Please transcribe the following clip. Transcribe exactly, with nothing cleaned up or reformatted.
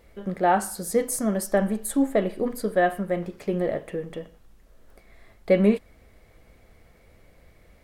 ein Glas zu sitzen und es dann wie zufällig umzuwerfen, wenn die Klingel ertönte. Der Milch